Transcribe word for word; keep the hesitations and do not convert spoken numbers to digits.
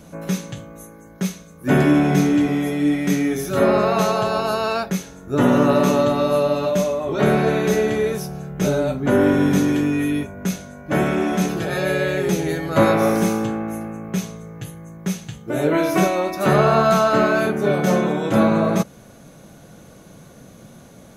These are the ways that we became us. There is no time to hold on.